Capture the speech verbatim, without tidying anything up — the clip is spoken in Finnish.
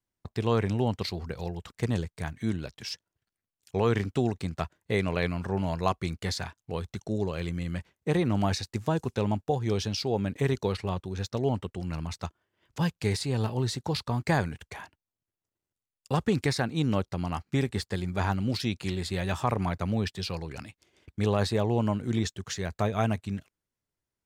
Loirin luontosuhde ollut kenellekään yllätys. Loirin tulkinta Eino Leinon runoon Lapin kesä loihti kuuloelimiimme erinomaisesti vaikutelman pohjoisen Suomen erikoislaatuisesta luontotunnelmasta, vaikkei siellä olisi koskaan käynytkään. Lapin kesän innoittamana virkistelin vähän musiikillisia ja harmaita muistisolujani, millaisia luonnon ylistyksiä tai ainakin